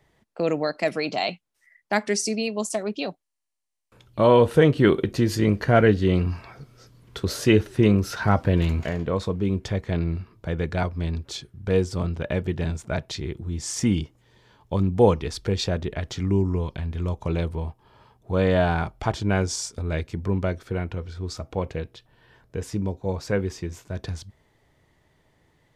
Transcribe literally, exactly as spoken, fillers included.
go to work every day. Doctor Stubbe, we'll start with you. Oh, thank you. It is encouraging to see things happening and also being taken by the government based on the evidence that uh, we see on board, especially at rural and the local level, where partners like Bloomberg Philanthropies, who supported the Simoko services that has